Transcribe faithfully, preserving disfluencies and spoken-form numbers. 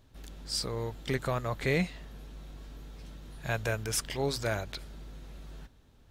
So click on OK, and then this close that.